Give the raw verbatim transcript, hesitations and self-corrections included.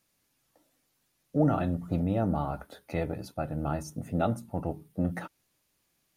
Ohne einen Primärmarkt gäbe es bei den meisten Finanzprodukten